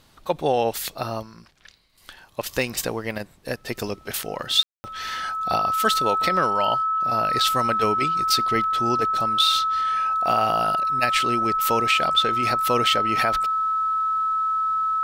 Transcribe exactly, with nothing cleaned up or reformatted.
a couple of um, of things that we're gonna uh, take a look before. So, uh, first of all, Camera Raw uh, is from Adobe. It's a great tool that comes uh, naturally with Photoshop. So if you have Photoshop, you have